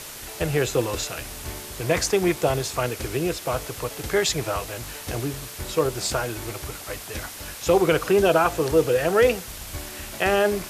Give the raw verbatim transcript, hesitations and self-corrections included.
and here's the loci. The next thing we've done is find a convenient spot to put the piercing valve in, and we've sort of decided we're going to put it right there. So we're going to clean that off with a little bit of emery, and